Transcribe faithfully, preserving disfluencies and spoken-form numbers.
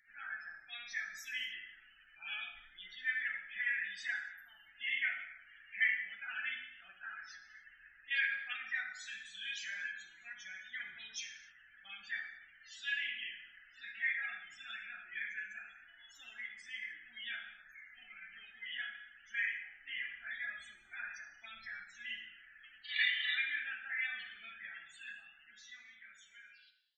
大讲方向示例点。好，你今天被我 K 了一下。第一个 K 多大力，然后大小。第二个方向是直拳还是左勾拳还是右勾拳？方向施力点是 K 到你身上，K 到别人身上，受力施力点不一样，不可能就不一样。所以第有三要素：大小、方向、施力点。根据这三要素的表示法，就是用一个所谓的。